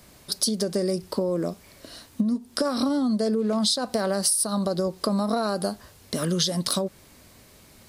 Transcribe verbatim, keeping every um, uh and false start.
Partito dell'icolo, nu carrande lo lancia per la samba do camarada, per lo gentrau.